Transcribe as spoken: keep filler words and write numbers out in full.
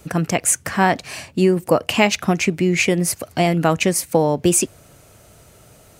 income tax cut. You've got cash contributions and vouchers for basic